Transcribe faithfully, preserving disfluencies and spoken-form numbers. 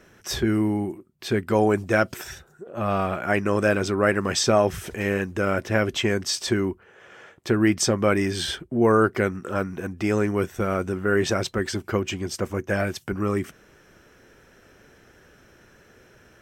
to to go in depth. Uh, I know that as a writer myself, and uh, to have a chance to to read somebody's work on, on, on dealing with uh, the various aspects of coaching and stuff like that, it's been really